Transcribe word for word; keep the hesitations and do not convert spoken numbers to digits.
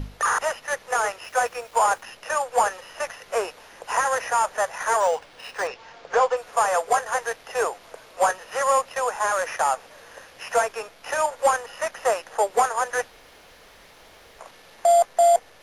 District nine, striking blocks two one six eight, Harrishoff at Harold Street. Building fire one hundred two, one oh two Harrishoff. Striking two one six eight for one hundred...